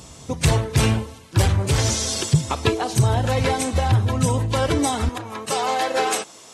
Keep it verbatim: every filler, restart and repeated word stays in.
Api asmara yang dahulu pernah